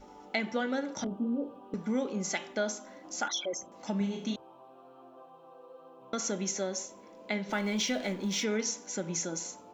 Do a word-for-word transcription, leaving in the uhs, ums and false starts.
employment continued to grow in sectors such as community services and financial and insurance services.